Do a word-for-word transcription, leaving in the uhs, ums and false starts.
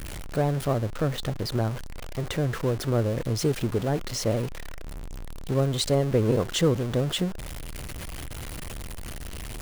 Grandfather pursed up his mouth and turned towards Mother as if he would like to say, "You understand bringing up children, don't you?"